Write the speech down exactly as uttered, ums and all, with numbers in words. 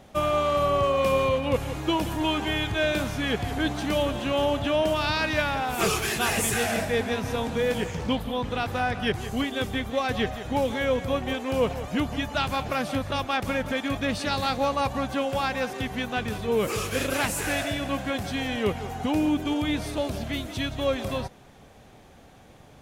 Do Fluminense, John John John Arias, na primeira intervenção dele, no contra-ataque, William Bigode correu, dominou, viu que dava para chutar, mas preferiu deixar lá rolar pro John Arias, que finalizou, rasteirinho no cantinho, tudo isso aos vinte e dois do